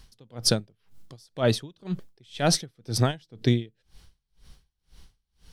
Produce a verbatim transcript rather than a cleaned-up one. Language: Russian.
сто процентов. Просыпайся утром, ты счастлив, и ты знаешь, что ты